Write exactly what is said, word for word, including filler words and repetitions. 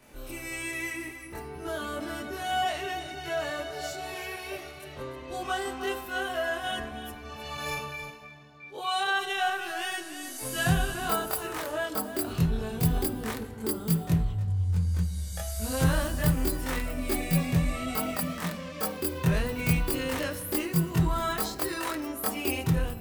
ما مدى انت مشيت وما التفت وانا انت بعصر هالاحلام ارتاح هدمتني بنيت نفسي وعشت ونسيتك